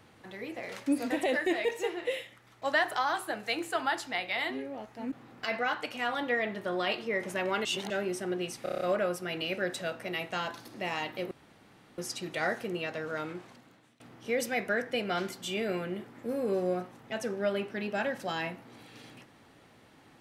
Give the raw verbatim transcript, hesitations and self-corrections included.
under either, so that's perfect. Well, that's awesome. Thanks so much, Megan. You're welcome. I brought the calendar into the light here because I wanted to show you some of these photos my neighbor took, and I thought that it was too dark in the other room. Here's my birthday month, June. Ooh, that's a really pretty butterfly.